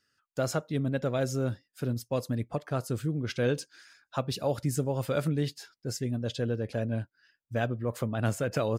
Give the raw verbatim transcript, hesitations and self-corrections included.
Das habt ihr mir netterweise für den Sportsmanic Podcast zur Verfügung gestellt. Habe ich auch diese Woche veröffentlicht. Deswegen an der Stelle der kleine Werbeblock von meiner Seite aus.